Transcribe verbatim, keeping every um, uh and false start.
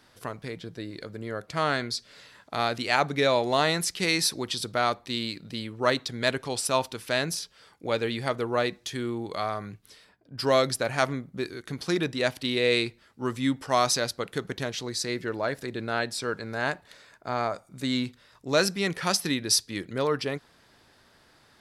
front page of the of the New York Times. Uh, the Abigail Alliance case, which is about the the right to medical self-defense, whether you have the right to um, drugs that haven't b- completed the F D A review process but could potentially save your life. They denied cert in that. Uh, the lesbian custody dispute, Miller Jenkins.